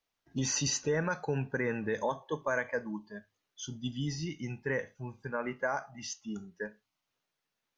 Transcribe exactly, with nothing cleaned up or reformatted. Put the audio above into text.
Il sistema comprende otto paracadute, suddivisi in tre funzionalità distinte.